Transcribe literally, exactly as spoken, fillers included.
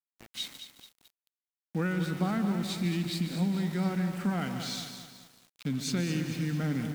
Whereas the Bible speaks the only God in Christ can save humanity.